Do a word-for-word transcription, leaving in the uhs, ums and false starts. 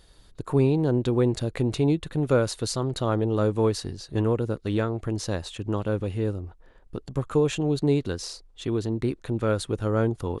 The Queen and De Winter continued to converse for some time in low voices, in order that the young princess should not overhear them, but the precaution was needless. She was in deep converse with her own thoughts,